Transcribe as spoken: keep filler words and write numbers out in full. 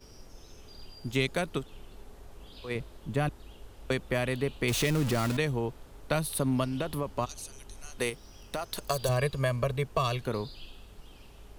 ਜੇਕਰ ਤੁਸੀਂ ਹੋਏ ਜਾਂ ਹੋਏ ਪਿਆਰੇ ਦੇ ਪੇਸ਼ੇ ਨੂੰ ਜਾਣਦੇ ਹੋ ਤਾਂ ਸੰਬੰਧਤ ਵਪਾਰ ਸੰਗਠਨਾਂ ਦੇ ਤੱਥ ਆਧਾਰਿਤ ਮੈਂਬਰ ਦੀ ਭਾਲ ਕਰੋ।